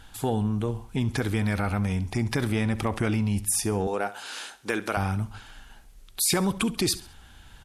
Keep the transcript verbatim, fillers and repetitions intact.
fondo, interviene raramente, interviene proprio all'inizio ora del brano. Siamo tutti